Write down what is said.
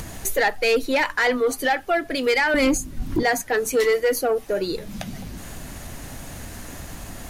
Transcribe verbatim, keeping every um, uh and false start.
estrategia al mostrar por primera vez las canciones de su autoría.